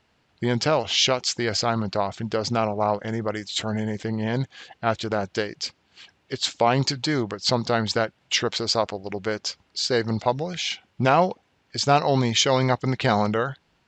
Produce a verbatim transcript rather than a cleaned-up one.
The Intel shuts the assignment off and does not allow anybody to turn anything in after that date. It's fine to do, but sometimes that trips us up a little bit. Save and publish. Now it's not only showing up in the calendar,